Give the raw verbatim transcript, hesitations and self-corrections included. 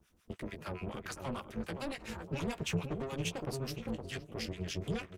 там, космонавтами и так далее. У меня почему-то была мечта, потому что я тоже инженер,